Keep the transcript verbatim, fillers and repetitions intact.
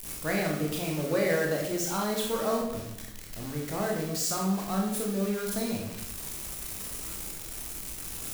Graham became aware that his eyes were open and regarding some unfamiliar thing.